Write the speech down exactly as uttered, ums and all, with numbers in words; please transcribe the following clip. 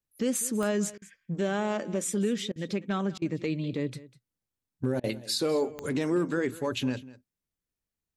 This was the the solution, the technology that they needed. Right. So again, we were very fortunate